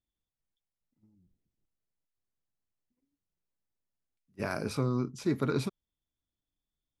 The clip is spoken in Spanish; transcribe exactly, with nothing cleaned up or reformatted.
Ya, eso, sí, pero eso